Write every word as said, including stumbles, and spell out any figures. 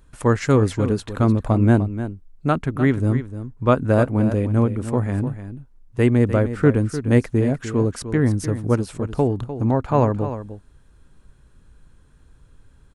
For it shows what is to come upon men, not to grieve them, but that when they know it beforehand, they may by prudence make the actual experience of what is foretold the more tolerable.